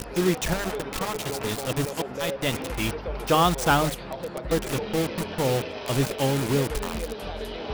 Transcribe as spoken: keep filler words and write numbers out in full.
He returned to consciousness of his own identity. John Silence put the full control of his own willpower.